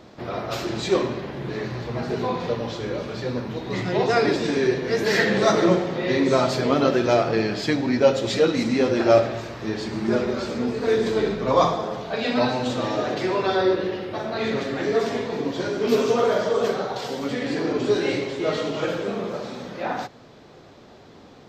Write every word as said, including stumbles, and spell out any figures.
La atención de justamente lo que estamos eh, apreciando nosotros este, este encuentro en la Semana de la eh, Seguridad Social y Día de la eh, Seguridad de la Salud y del Trabajo. Vamos a conocer, como dicen ustedes, los casos.